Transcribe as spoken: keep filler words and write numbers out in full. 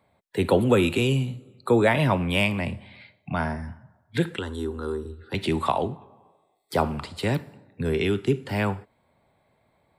Thì cũng vì cái cô gái hồng nhan này mà rất là nhiều người phải chịu khổ. Chồng thì chết, người yêu tiếp theo.